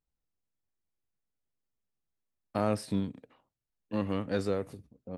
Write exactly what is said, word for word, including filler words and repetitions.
Ah, sim. Aham, exato.